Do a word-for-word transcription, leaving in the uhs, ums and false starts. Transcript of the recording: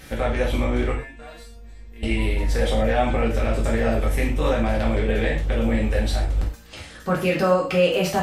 rápidas y muy violentas, y se desarrollaban por la totalidad del recinto de manera muy breve, pero muy intensa. Por cierto, que esta